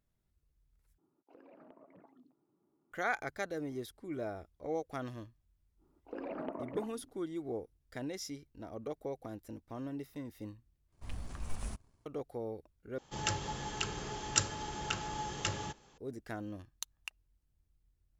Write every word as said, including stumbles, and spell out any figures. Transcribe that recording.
Kra Academy yɛ school a ɔwɔ kwan ho. Ibohu school yi wɔ Kanesi na Odoko kwantenpon no ne finfin. Odoko rep Odikan no.